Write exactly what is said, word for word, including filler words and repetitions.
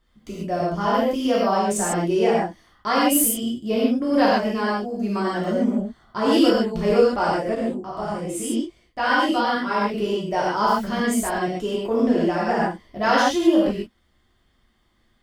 ಭಾರತೀಯ ವಾಯು ಸಾರಿಗೆಯ ಐಸಿ ಎಂಟುನೂರ ಹದಿನಾಲ್ಕು ವಿಮಾನವನ್ನು ಐವರು ಭಯೋತ್ಪಾದಕರು ಅಪಹರಿಸಿ ತಾಲಿಬಾನ್ ಆಳ್ವಿಕೆಯಿದ್ದ ಅಫ್ಘಾನಿಸ್ತಾನಕ್ಕೆ ಕೊಂಡೊಯ್ದಾಗ ರಾಷ್ಟ್ರೀಯ